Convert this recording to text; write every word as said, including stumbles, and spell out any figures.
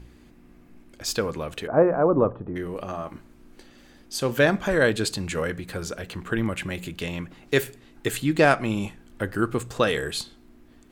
I still would love to. I, I would love to do. Um, so Vampire I just enjoy because I can pretty much make a game. If if you got me a group of players